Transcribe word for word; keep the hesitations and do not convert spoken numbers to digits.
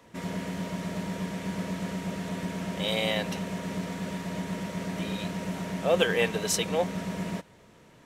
And the other end of the signal